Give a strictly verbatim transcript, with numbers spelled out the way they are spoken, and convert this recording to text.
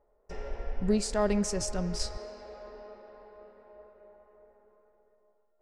Restarting systems.